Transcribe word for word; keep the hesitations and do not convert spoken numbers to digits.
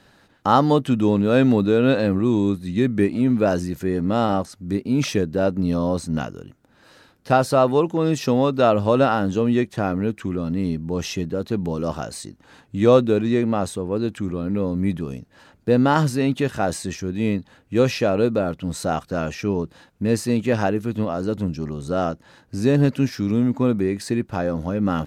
اما تو دنیای مدرن امروز دیگه به این وظیفه مغز به این شدت نیاز نداریم. تصور کنید شما در حال انجام یک تمرین طولانی با شدت بالا هستید یا دارید یک مسافت طولانی رو میدوید. به محض اینکه خسته شدین یا شرایط براتون سخت‌تر شد، مثل اینکه حریفتون ازتون جلو زد، ذهنتون شروع میکنه به یک سری پیام‌های منفی